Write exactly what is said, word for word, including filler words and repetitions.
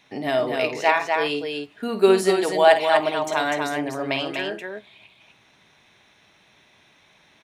know, know exactly, exactly who goes, who goes into what, what, how many, how many times, times in the remainder. remainder.